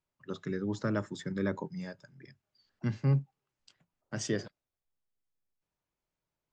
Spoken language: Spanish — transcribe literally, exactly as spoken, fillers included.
los que les gusta la fusión de la comida también. Ujú, así es.